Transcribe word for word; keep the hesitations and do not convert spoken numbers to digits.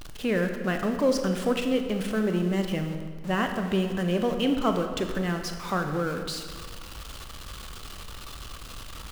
Here, my uncle's unfortunate infirmity met him, that of being unable in public to pronounce hard words.